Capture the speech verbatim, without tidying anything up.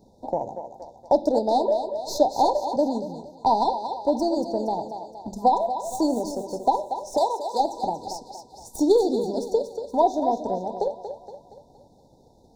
Отримаємо, що f дорівнює e поділити на два синусу кута сорок п'ять градусів. З цієї рівності можемо отримати